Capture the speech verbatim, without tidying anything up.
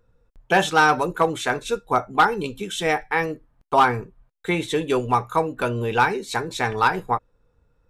Tesla vẫn không sản xuất hoặc bán những chiếc xe an toàn khi sử dụng hoặc không cần người lái, sẵn sàng lái hoặc